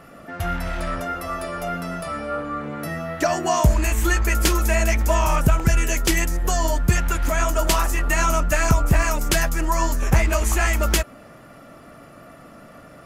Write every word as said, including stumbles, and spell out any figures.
Go on and slip it to Xanax bars. I'm ready to get full. Bit the crown to wash it down. I'm downtown snapping rules. Ain't no shame.